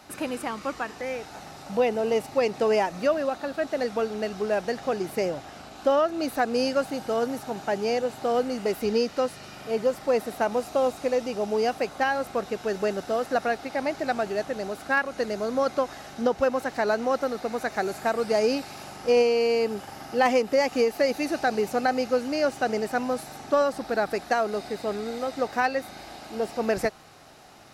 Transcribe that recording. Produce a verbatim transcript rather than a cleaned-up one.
Que iniciaron por parte de E P A. Bueno, les cuento, vea, yo vivo acá al frente en el, en el Boulevard del Coliseo. Todos mis amigos y todos mis compañeros, todos mis vecinitos, ellos pues estamos todos, que les digo, muy afectados porque pues bueno, todos, la, prácticamente la mayoría tenemos carro, tenemos moto, no podemos sacar las motos, no podemos sacar los carros de ahí. Eh, la gente de aquí de este edificio también son amigos míos, también estamos todos súper afectados, los que son los locales, los comerciantes.